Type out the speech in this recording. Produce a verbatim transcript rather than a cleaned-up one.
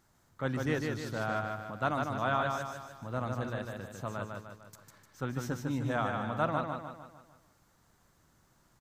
kallis Jeesus, ma tänan selle aja eest, ma tänan selle eest, et sa oled, sa oled lihtsalt nii hea ja ma tänan,